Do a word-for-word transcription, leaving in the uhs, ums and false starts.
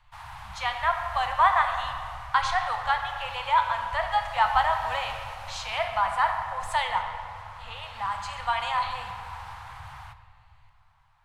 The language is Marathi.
ज्यांना पर्वा नाही अशा लोकांनी केलेल्या अंतर्गत व्यापारामुळे शेअर बाजार कोसळला. हे लाजिरवाणे आहे.